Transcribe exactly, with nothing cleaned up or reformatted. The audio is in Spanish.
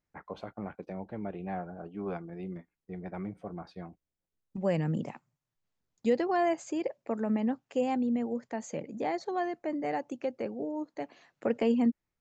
las cosas con las que tengo que marinar. Ayúdame, dime, dime, dame información. Bueno, mira, yo te voy a decir por lo menos qué a mí me gusta hacer. Ya eso va a depender a ti que te guste, porque hay gente